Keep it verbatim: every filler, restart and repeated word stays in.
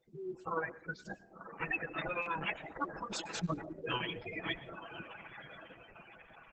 five percent. And uh,